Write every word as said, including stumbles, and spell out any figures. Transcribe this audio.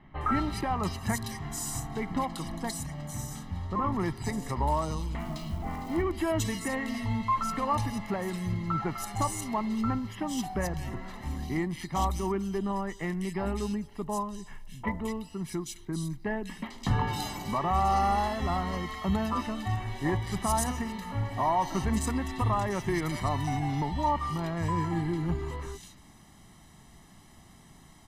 In Dallas texts, they talk of sex, but only think of oil. New Jersey dames go up in flames if someone mentions bed. In Chicago, Illinois, any girl who meets a boy giggles and shoots him dead. But I like America, its society offers infinite variety, and come what may.